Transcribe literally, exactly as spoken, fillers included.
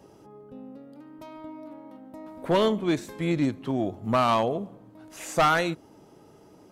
Quando o espírito mau sai